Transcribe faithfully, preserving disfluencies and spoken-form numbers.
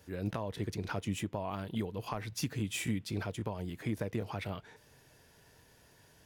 人到这个警察局去报案，有的话是既可以去警察局报案，也可以在电话上。